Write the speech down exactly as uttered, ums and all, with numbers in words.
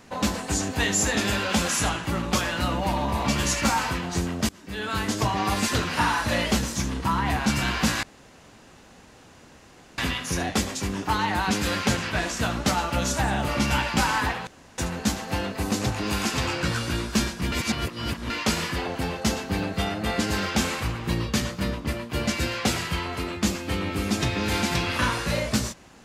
This is the sun from where the warm is cracked. My force of habit, I am an insect. I have to confess I'm proud as hell of that bag.